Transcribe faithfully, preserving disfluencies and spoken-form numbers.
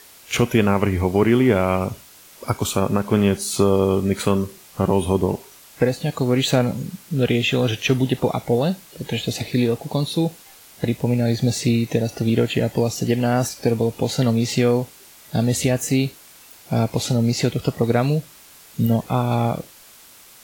čo tie návrhy hovorili a ako sa nakoniec Nixon rozhodol. Presne ako hovoríš, sa riešilo, že čo bude po Apole, pretože to sa chýlilo ku koncu. Pripomínali sme si teraz to výročie Apollo sedemnásť, ktoré bolo poslednou misiou na mesiaci a poslednou misiou tohto programu. No a